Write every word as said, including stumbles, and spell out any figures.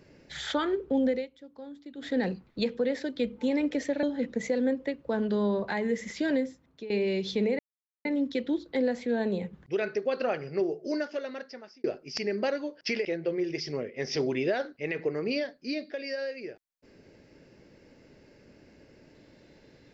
son un derecho constitucional y es por eso que tienen que ser realizados, especialmente cuando hay decisiones que generan inquietud en la ciudadanía. Durante cuatro años no hubo una sola marcha masiva y sin embargo Chile en dos mil diecinueve en seguridad, en economía y en calidad de vida.